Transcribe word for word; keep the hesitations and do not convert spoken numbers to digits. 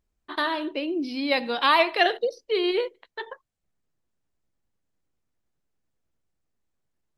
Ah, entendi agora. Ah, eu quero assistir.